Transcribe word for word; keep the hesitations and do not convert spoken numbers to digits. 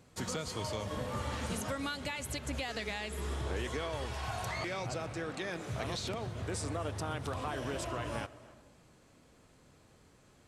successful. So these Vermont guys stick together, guys. There you go. Else out there again. I guess so. This is not a time for high risk right now.